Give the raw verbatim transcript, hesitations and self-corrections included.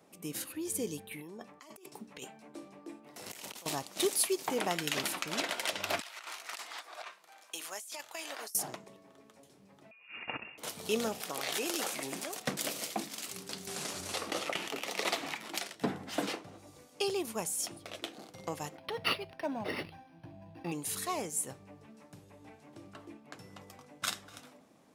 des fruits et légumes à découper. On va tout de suite déballer le fruit et voici à quoi il ressemble. Et maintenant les légumes et les voici. On va tout de suite commencer. Une fraise,